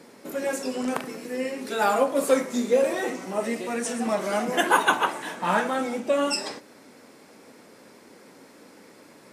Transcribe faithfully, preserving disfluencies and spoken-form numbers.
¿Peleas como una tigre? Claro, pues soy tigre. Más bien pareces marrano. Ay, manita.